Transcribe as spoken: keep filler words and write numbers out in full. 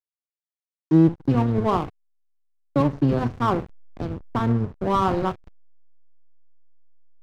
Lee Kyung-hwa, Sophia Hart, and Tan Hwa Luck.